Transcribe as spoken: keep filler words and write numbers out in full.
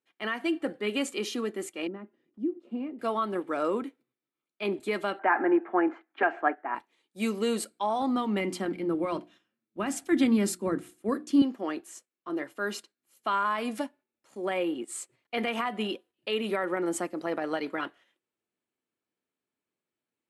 And I think the biggest issue with this game, Mac, you can't go on the road and give up that many points just like that. You lose all momentum in the world. West Virginia scored fourteen points on their first five plays. And they had the eighty-yard run on the second play by Letty Brown.